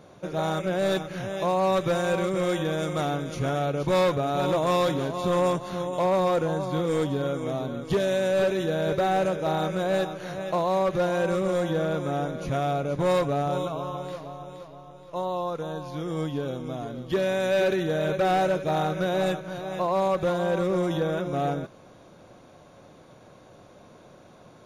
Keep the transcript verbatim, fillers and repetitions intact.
غمت آبروی من، کرب و بلای تو آرزوی من. گریه بر غمت آبروی من، کرب و بلای آرزوی من. گریه بر غمت آبروی من.